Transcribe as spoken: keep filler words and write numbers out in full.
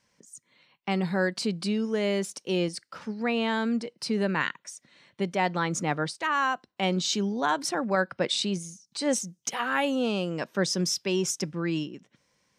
and her to-do list is crammed to the max. The deadlines never stop, and she loves her work, but she's just dying for some space to breathe.